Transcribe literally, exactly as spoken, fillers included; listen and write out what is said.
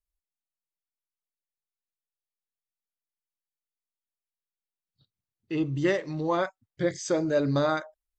Eh bien, moi, personnellement,